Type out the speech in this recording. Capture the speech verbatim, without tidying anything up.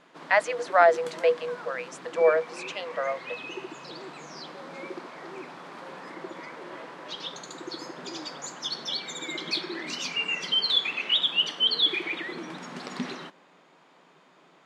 As he was rising to make inquiries, the door of his chamber opened.